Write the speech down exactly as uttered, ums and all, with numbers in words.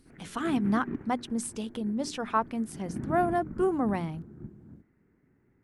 If I am not much mistaken, Mister Hopkins has thrown a boomerang.